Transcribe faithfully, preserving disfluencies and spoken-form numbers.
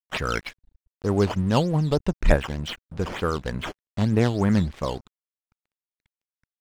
church, there was no one but the peasants, the servants, and their womenfolk.